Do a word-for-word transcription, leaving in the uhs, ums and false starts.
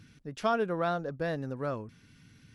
They trotted around a bend in the road.